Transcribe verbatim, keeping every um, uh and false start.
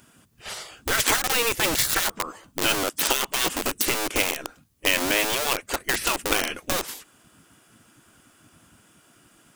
There's hardly anything sharper than the top off of a tin can. And man, you want to cut yourself mad. Oof.